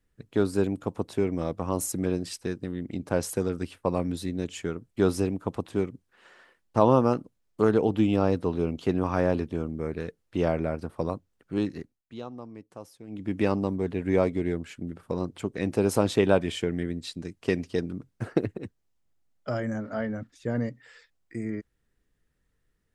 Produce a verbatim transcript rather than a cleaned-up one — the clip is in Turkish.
Gözlerimi kapatıyorum abi. Hans Zimmer'in işte ne bileyim Interstellar'daki falan müziğini açıyorum. Gözlerimi kapatıyorum. Tamamen öyle o dünyaya dalıyorum. Kendimi hayal ediyorum böyle bir yerlerde falan. Böyle bir yandan meditasyon gibi bir yandan böyle rüya görüyormuşum gibi falan. Çok enteresan şeyler yaşıyorum evin içinde kendi kendime. Aynen aynen. Yani e,